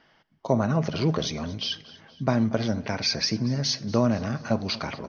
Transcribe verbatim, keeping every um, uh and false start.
Com en altres ocasions, van presentar-se signes d'on anar a buscar-lo.